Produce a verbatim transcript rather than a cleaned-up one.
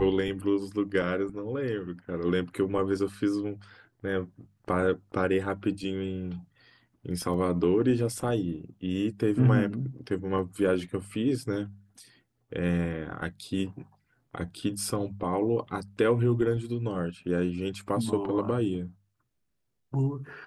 Eu lembro os lugares, não lembro, cara. Eu lembro que uma vez eu fiz um, né, pa- parei rapidinho em, em Salvador e já saí. E teve uma época, Uhum. teve uma viagem que eu fiz, né, é, aqui, aqui de São Paulo até o Rio Grande do Norte. E aí a gente passou pela Boa. Bahia. Boa.